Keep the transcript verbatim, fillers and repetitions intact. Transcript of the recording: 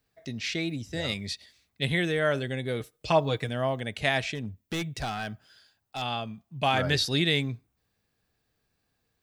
and shady things. Yeah. And here they are, they're going to go public and they're all going to cash in big time um, by right. misleading